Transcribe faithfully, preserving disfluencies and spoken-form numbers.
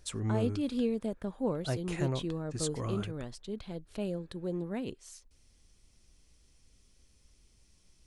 I did hear that the horse in which you are both interested had failed to win the race.